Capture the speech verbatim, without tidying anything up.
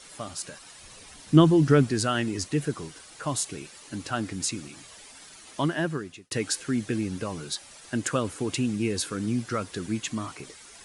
faster. Novel drug design is difficult, costly, and time-consuming. On average, it takes three billion dollars and twelve to fourteen years for a new drug to reach market.